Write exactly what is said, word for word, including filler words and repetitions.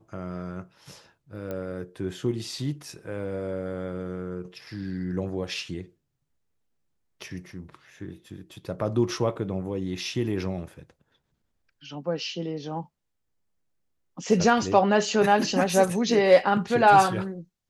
euh, euh, te sollicite, euh, tu l'envoies chier. Tu, tu, tu, tu- tu- t'as pas d'autre choix que d'envoyer chier les gens, en fait. J'envoie chier les gens. C'est Ça déjà te un plaît? sport national chez moi, j'avoue, j'ai un peu Tu es tout la, sûr.